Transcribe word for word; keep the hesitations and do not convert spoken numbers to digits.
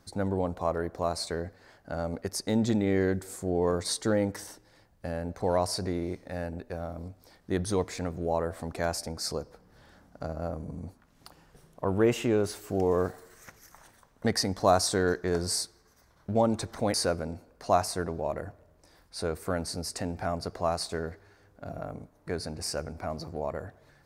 It's number one pottery plaster. Um, it's engineered for strength and porosity and um, the absorption of water from casting slip. Um, our ratios for mixing plaster is one to zero point seven plaster to water. So for instance, ten pounds of plaster um, goes into seven pounds of water.